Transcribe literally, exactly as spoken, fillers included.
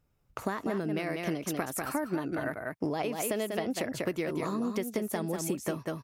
Platinum, Platinum American, American Express, Express card, card member, life's, life's an adventure, adventure with your, with your long-distance Amorcito.